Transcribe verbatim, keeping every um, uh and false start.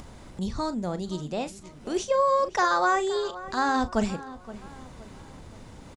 日本のおにぎりです。うひょー、かわいい。あー、これ